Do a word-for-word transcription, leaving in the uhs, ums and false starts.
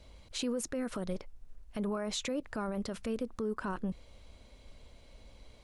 She was barefooted, and wore a straight garment of faded blue cotton.